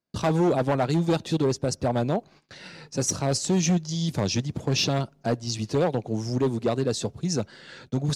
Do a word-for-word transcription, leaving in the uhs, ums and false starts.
travaux avant la réouverture de l'espace permanent. Ça sera ce jeudi, enfin jeudi prochain à dix-huit heures. Donc on voulait vous garder la surprise. Donc vous